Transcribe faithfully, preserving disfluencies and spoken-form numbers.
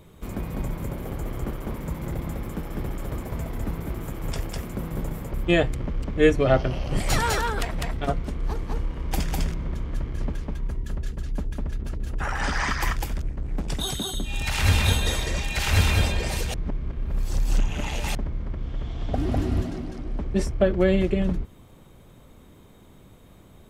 Yeah, it is what happened. Uh. This right way again.